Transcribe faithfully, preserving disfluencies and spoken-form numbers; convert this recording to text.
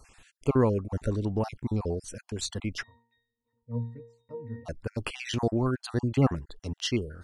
The road with the little black mules at their steady trot, with occasional words of endearment and cheer.